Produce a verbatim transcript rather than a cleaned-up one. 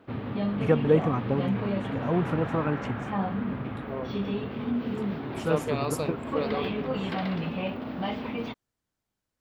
دي كانت بدايتي مع الدوري، كان اول فريق اتفرج عليه تشيلسي. بس كان اصلا فرق دوري